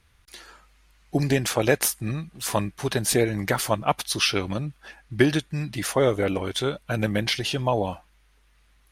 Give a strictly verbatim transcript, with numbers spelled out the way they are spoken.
Um den Verletzten von potenziellen Gaffern abzuschirmen, bildeten die Feuerwehrleute eine menschliche Mauer.